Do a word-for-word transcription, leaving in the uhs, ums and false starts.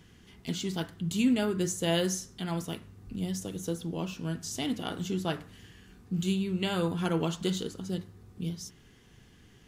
And she was like, do you know what this says? And I was like, yes, like it says wash, rinse, sanitize. And she was like, do you know how to wash dishes? I said, yes.